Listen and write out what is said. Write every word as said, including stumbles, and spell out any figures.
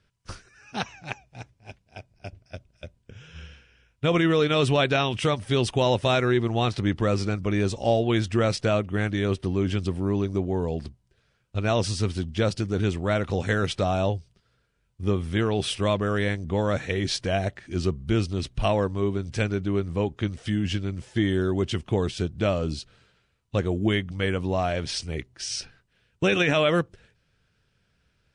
Nobody really knows why Donald Trump feels qualified or even wants to be president, but he has always dressed out grandiose delusions of ruling the world. Analysis have suggested that his radical hairstyle, the virile strawberry Angora haystack, is a business power move intended to invoke confusion and fear, which of course it does, like a wig made of live snakes. Lately, however,